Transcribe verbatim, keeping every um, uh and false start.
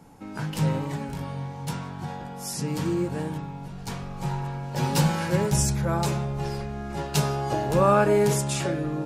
I can see them in the crisscross of what is true.